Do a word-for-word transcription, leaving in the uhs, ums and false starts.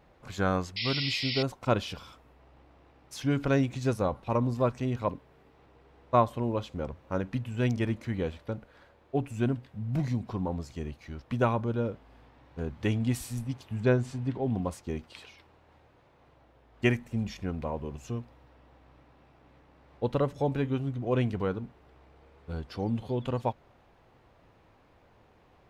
yapacağız. Bölüm işi biraz karışık. Siloyu falan yıkayacağız abi. Paramız varken yıkalım. Daha sonra uğraşmayalım. Hani bir düzen gerekiyor gerçekten. O düzeni bugün kurmamız gerekiyor. Bir daha böyle e, dengesizlik, düzensizlik olmaması gerekir. Gerektiğini düşünüyorum daha doğrusu. O tarafı komple gördüğünüz gibi o rengi boyadım. E, çoğunlukla o tarafa